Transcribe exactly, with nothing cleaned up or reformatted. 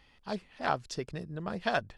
I have taken it into my head